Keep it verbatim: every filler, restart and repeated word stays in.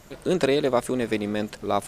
Între ele va fi un eveniment la